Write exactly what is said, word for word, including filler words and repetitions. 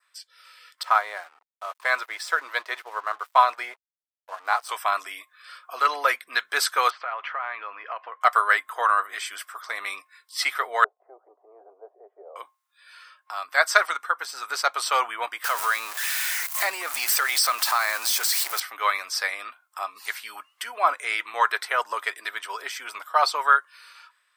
tie-in. Uh, fans of a certain vintage will remember fondly, or not so fondly, a little like Nabisco-style triangle in the upper, upper right corner of issues proclaiming Secret Wars. Um, that said, for the purposes of this episode, we won't be covering any of the thirty-some tie-ins just to keep us from going insane. Um, if you do want a more detailed look at individual issues in the crossover,